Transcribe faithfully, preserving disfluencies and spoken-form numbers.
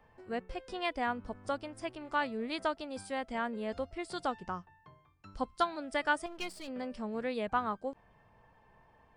웹해킹에 대한 법적인 책임과 윤리적인 이슈에 대한 이해도 필수적이다. 법적 문제가 생길 수 있는 경우를 예방하고